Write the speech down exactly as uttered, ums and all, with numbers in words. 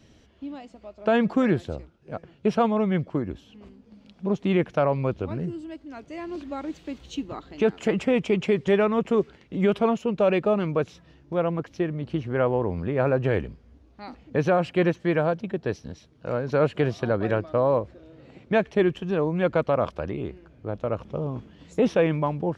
Հիմա էսա պատրաստում։ Դա իմ քույրս է։ Ես համարում եմ քույրս։ Պրոստը երեք տարի մտնում է։ Բայց ուզում եք մնալ, ծերանոց բառից պետք չի վախենալ։ Չէ, չէ, չէ, չէ, ծերանոցը յոթանասուն տարեկան եմ, բայց վերամկցեր մի քիչ վիրավորում լի, հələ ջայլ եմ։ Հա։ Ես աշկերես վիրահատի կտեսնես։ Ես աշկերես էլա վիրահատ, հա։ Միակ թերությունն է, ու միակ կատարախտ է լի, կատարախտ է։ Էս այն բամբոր